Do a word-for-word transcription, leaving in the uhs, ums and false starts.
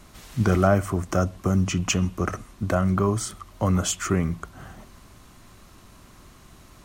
The life of that bungee jumper dangles on a string.